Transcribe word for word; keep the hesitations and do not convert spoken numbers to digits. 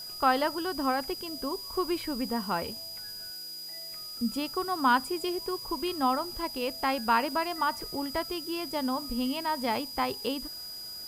কয়লাগুলো ধরাতে কিন্তু খুবই সুবিধা হয়। যে কোনো মাছই যেহেতু খুবই নরম থাকে, তাই বারে বারে মাছ উল্টাতে গিয়ে যেন ভেঙে না যায়, তাই এই